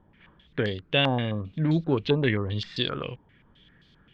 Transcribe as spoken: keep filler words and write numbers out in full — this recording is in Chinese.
对，但如果真的有人写了，